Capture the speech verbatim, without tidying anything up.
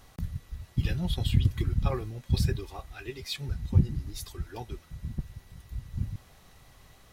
Il annonce ensuite que le Parlement procèdera à l'élection d'un Premier ministre le lendemain.